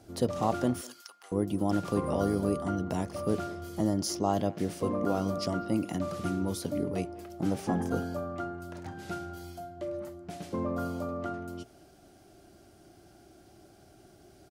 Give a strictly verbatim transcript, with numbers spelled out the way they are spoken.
To pop and flip the board, you want to put all your weight on the back foot and then slide up your foot while jumping and putting most of your weight on the front foot.